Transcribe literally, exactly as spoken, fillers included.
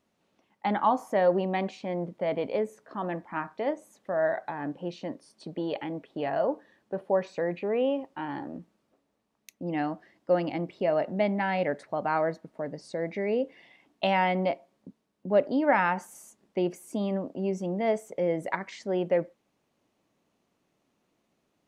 And also, we mentioned that it is common practice for um, patients to be N P O before surgery, um, you know, going N P O at midnight or twelve hours before the surgery. And what E R A S they've seen using this is actually they're